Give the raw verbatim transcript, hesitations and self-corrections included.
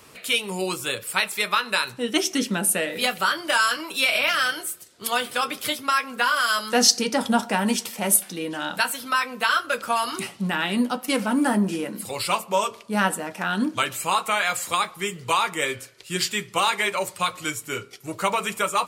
Trekkinghose, falls wir wandern. Richtig, Marcel. Wir wandern? Ihr Ernst? Oh, ich glaube, ich krieg Magen-Darm. Das steht doch noch gar nicht fest, Lena. Dass ich Magen-Darm bekomme? Nein, ob wir wandern gehen. Frau Schaffmann? Ja, Serkan? Mein Vater, er fragt wegen Bargeld. Hier steht Bargeld auf Packliste. Wo kann man sich das ab...